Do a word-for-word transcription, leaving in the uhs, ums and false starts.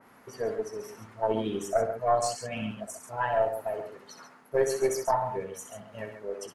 services employees are cross-trained as firefighters, first responders, and airport